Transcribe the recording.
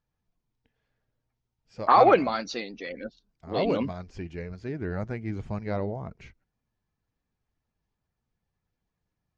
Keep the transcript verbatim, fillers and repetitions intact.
So I, I wouldn't mind seeing Jameis. I wouldn't him. mind seeing Jameis either. I think he's a fun guy to watch.